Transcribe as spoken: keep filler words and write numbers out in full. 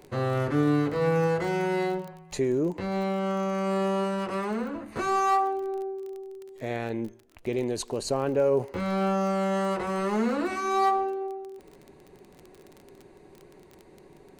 two, and getting this glissando.